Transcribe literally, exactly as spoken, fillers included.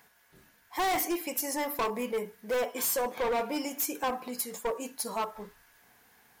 Hence, if it isn't forbidden, there is some probability amplitude for it to happen.